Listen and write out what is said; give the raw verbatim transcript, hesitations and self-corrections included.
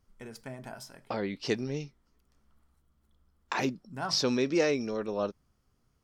It is fantastic. Are you kidding me? I no. So maybe I ignored a lot of